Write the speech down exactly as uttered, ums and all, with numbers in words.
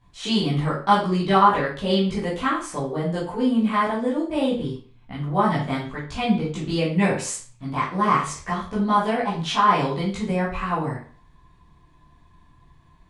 She and her ugly daughter came to the castle when the queen had a little baby, and one of them pretended to be a nurse, and at last got the mother and child into their power.